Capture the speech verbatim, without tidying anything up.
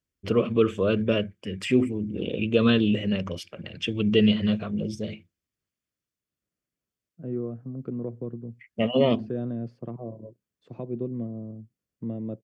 تروح بالفؤاد بقى ت- تشوف الجمال اللي هناك اصلا، يعني تشوف الدنيا هناك عاملة ازاي. ايوه، احنا ممكن نروح برضه. يعني انا بس يعني الصراحة صحابي دول ما ما ما